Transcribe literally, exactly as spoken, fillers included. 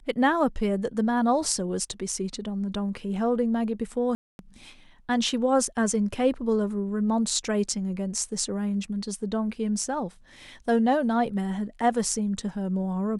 It now appeared that the man also was to be seated on the donkey, holding Maggie before him, and she was as incapable of remonstrating against this arrangement as the donkey himself, though no nightmare had ever seemed to her more horrible.